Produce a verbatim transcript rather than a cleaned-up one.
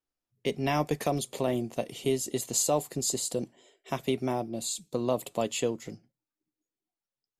It now becomes plain that his is the self-consistent, happy madness beloved by children.